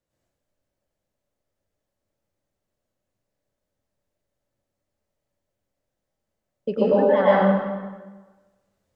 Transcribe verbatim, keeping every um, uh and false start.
Thì cũng là